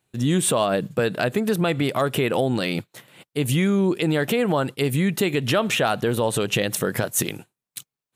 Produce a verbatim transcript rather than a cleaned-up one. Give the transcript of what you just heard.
you saw it, but I think this might be arcade only. If you, in the arcade one, if you take a jump shot, there's also a chance for a cutscene.